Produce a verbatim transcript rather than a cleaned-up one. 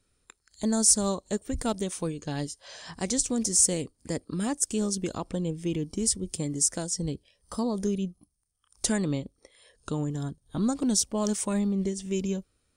And also a quick update for you guys. I just want to say that Matt Skills will be uploading a video this weekend discussing a Call of Duty tournament going on. I'm not going to spoil it for him in this video,